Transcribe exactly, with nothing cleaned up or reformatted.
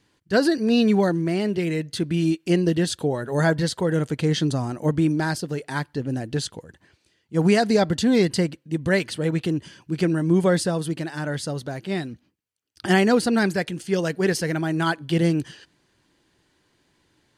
doesn't mean you are mandated to be in the Discord or have Discord notifications on or be massively active in that Discord. You know, we have the opportunity to take the breaks, right? We can we can remove ourselves, we can add ourselves back in. And I know sometimes that can feel like, wait a second, am I not getting